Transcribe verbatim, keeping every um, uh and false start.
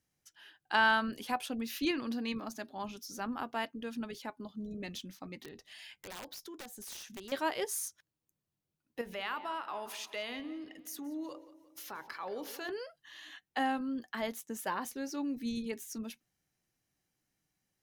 Ähm, ich habe schon mit vielen Unternehmen aus der Branche zusammenarbeiten dürfen, aber ich habe noch nie Menschen vermittelt. Glaubst du, dass es schwerer ist, Bewerber auf Stellen zu verkaufen, ähm, als eine SaaS-Lösung, wie jetzt zum Beispiel